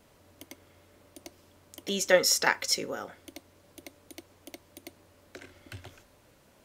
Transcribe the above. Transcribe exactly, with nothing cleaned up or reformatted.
these don't stack too well.